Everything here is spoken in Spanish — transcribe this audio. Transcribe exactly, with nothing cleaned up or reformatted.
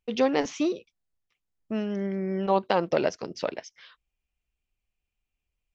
Yo nací, mm, no tanto las consolas.